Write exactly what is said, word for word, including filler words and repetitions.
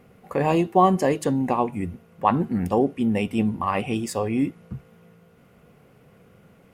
佢喺灣仔進教園搵唔到便利店買汽水